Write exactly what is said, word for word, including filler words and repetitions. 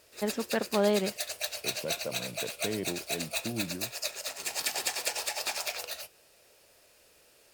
tener superpoderes. Exactamente, pero el tuyo